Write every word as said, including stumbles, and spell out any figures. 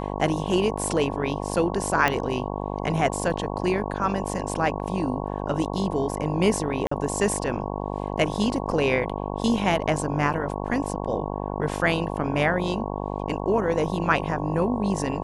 that he hated slavery so decidedly and had such a clear common sense-like view of the evils and misery of the system that he declared he had, as a matter of principle, refrained from marrying in order that he might have no reason